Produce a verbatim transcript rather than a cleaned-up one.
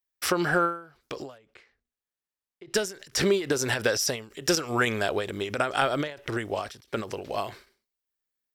from her, but like it doesn't. To me, it doesn't have that same. It doesn't ring that way to me. But I, I may have to rewatch. It's been a little while.